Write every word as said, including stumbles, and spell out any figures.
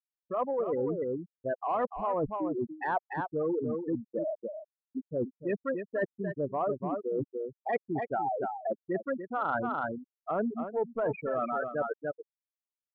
Trouble is that our policy is apt to go in zigzag, because different sections of our people exercise at different times unequal pressure on our government.